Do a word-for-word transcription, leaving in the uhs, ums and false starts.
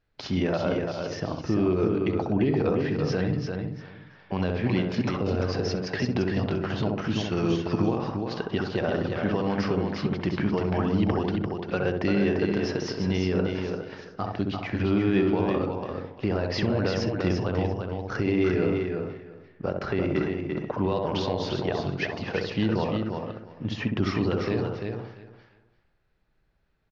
qui, a- qui s'est un peu euh, écroulé euh, au fil des années. On a vu les titres euh, Assassin's Creed devenir de plus en plus euh, couloirs, c'est-à-dire qu'il n'y a, il y a plus vraiment de choix multiples, t'es plus vraiment libre, libre de balader, euh, d'assassiner euh, un peu qui tu veux et voir euh, les réactions. Là, c'était vraiment, vraiment très, euh, bah, très couloir dans le sens il y a un objectif à suivre, une suite de choses à faire.